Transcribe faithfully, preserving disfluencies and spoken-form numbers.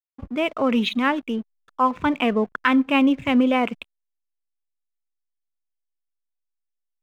their originality often evoke uncanny familiarity.